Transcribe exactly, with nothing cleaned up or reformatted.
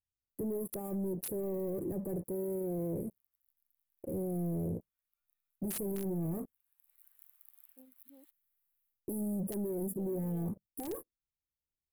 Me gustaba mucho la parte de eh, diseño de moda Ujú. y también ¿En solía... serio? ¿Ah?